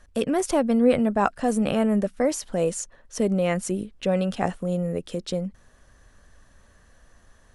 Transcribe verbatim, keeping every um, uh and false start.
"It must have been written about Cousin Anne in the first place," said Nancy, joining Kathleen in the kitchen.